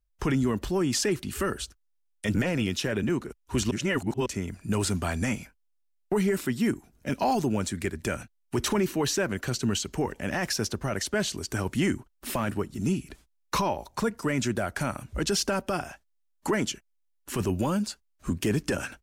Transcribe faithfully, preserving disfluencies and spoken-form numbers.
putting your employee safety first. And Manny in Chattanooga, whose near Google team knows him by name. We're here for you and all the ones who get it done with twenty-four seven customer support and access to product specialists to help you find what you need. Call, click Grainger dot com, or just stop by. Grainger, for the ones who get it done.